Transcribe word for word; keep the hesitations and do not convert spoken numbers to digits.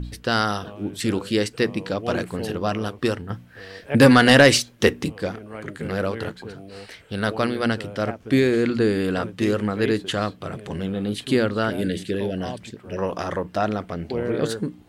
esta cirugía estética para conservar la pierna de manera estética, porque no era otra cosa, en la cual me iban a quitar piel de la pierna derecha para ponerla en la izquierda, y en la izquierda iban a, a rotar la pantorrilla. O sea,